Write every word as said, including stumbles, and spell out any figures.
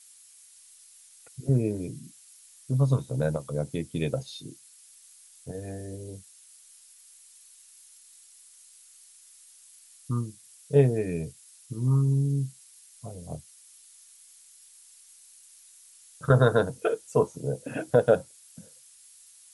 ええ、良さそうですよね。なんか夜景綺麗だし。ええ、うん。ええ、うーん。はいはい。そうですね。